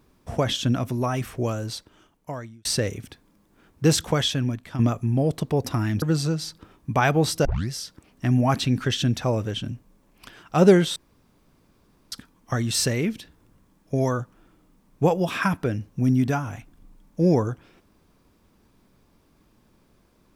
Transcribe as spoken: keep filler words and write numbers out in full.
question of life was, are you saved? This question would come up multiple times in services, Bible studies, and watching Christian television. Others, are you saved? Or what will happen when you die? Or